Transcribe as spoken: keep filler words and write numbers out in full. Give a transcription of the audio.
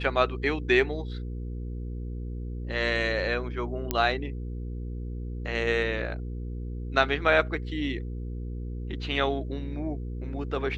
chamado Eudemons. É, é um jogo online. É, na mesma época que, que tinha o, o Mu, o Mu tava